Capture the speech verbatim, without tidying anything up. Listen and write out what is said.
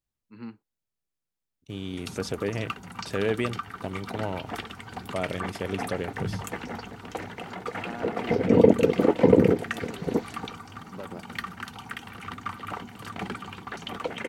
Ujú. Y pues se ve, se ve bien también como para reiniciar la historia, pues. Ah, pues sí. Va, va.